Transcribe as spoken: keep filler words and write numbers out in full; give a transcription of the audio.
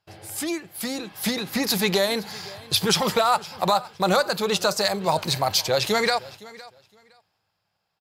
Viel, viel, viel, viel zu viel Gain. Ist mir schon klar. Aber man hört natürlich, dass der Amp überhaupt nicht matscht. Ja, ich gehe mal wieder.